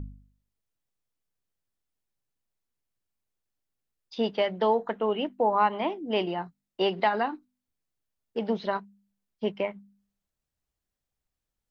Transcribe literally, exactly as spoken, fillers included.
ठीक है, दो कटोरी पोहा ने ले लिया, एक डाला, ये दूसरा। ठीक है,